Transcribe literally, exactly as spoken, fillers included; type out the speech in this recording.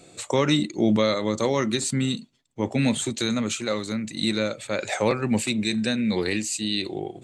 افكاري وبطور جسمي، واكون مبسوط ان انا بشيل اوزان تقيله. فالحوار مفيد جدا وهيلسي